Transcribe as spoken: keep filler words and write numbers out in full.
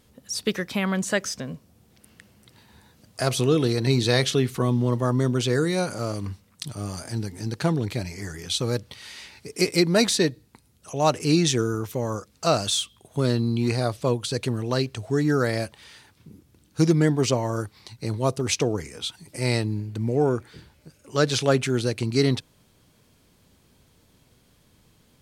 Speaker Cameron Sexton. Absolutely, and he's actually from one of our members' area um, uh, in the in the Cumberland County area. So it, it it makes it a lot easier for us when you have folks that can relate to where you're at, who the members are, and what their story is. And the more legislatures that can get into